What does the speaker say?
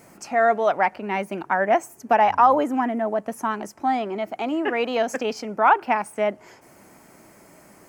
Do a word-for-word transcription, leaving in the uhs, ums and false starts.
terrible at recognizing artists, but I always want to know what the song is playing. And if any radio station broadcasts it,